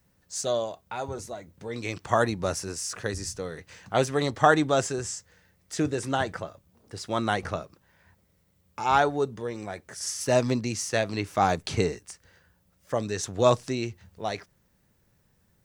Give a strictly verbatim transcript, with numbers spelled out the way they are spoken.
So I was like bringing party buses. Crazy story. I was bringing party buses to this nightclub, this one nightclub. I would bring like seventy, seventy-five kids from this wealthy, like